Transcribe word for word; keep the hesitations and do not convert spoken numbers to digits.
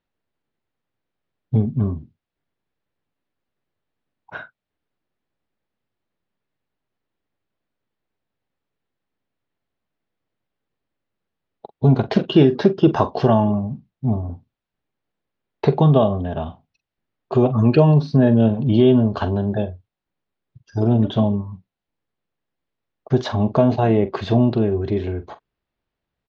음, 음. 그러니까 특히, 특히 바쿠랑, 어, 태권도 하는 애라. 그 안경 쓴 애는 이해는 갔는데, 둘은 좀 그 잠깐 사이에 그 정도의 의리를